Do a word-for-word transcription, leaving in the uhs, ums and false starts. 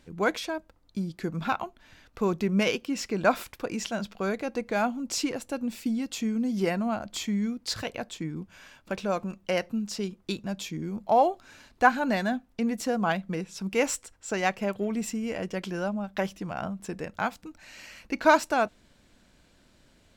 workshop i København på Det Magiske Loft på Islands Brygge. Det gør hun tirsdag den fireogtyvende januar tyve treogtyve fra klokken atten til enogtyve. Og der har Nanna inviteret mig med som gæst, så jeg kan roligt sige, at jeg glæder mig rigtig meget til den aften. Det koster